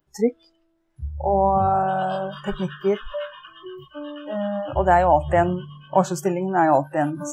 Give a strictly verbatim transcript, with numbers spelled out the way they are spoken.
trykk og teknikker. Og det er jo alltid en, årsutstillingen er jo alltid en